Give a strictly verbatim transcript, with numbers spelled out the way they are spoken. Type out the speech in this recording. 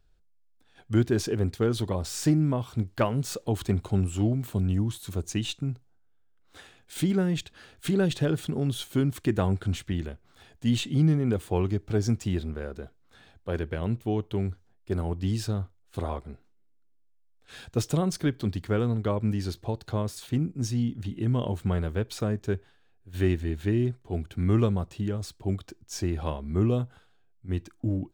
Würde es eventuell sogar Sinn machen, ganz auf den Konsum von News zu verzichten? Vielleicht, vielleicht helfen uns fünf Gedankenspiele, die ich Ihnen in der Folge präsentieren werde, bei der Beantwortung genau dieser Fragen. Das Transkript und die Quellenangaben dieses Podcasts finden Sie wie immer auf meiner Webseite w w w punkt müller matthias punkt c h Müller mit U